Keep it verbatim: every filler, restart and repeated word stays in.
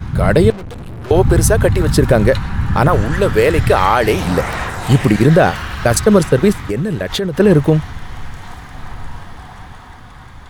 கடைய மட்டும் இவ்வளோ பெருசா கட்டி வச்சிருக்காங்க, ஆனா உள்ள வேலைக்கு ஆளே இல்ல. இப்படி இருந்தா கஸ்டமர் சர்வீஸ் என்ன லட்சணத்துல இருக்கும்?